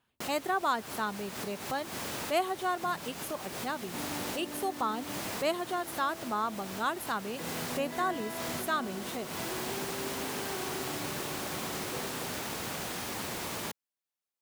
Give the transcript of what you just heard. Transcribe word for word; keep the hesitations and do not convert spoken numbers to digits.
હૈદરાબાદ સામે ત્રેપન, બે હજારમાં એકસો અઠ્યાવીસ, એકસો પાંચ, બે હજાર સાતમાં બંગાળ સામે તેતાલીસ સામેલ છે.